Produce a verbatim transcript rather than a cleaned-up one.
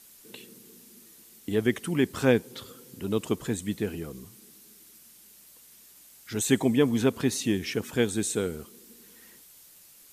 et avec tous les prêtres de notre presbytérium. Je sais combien vous appréciez, chers frères et sœurs,